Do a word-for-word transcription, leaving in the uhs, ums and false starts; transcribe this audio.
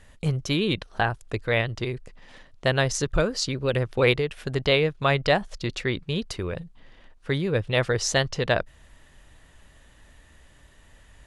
"Indeed," laughed the Grand Duke. "Then I suppose you would have waited for the day of my death to treat me to it, for you have never sent it up."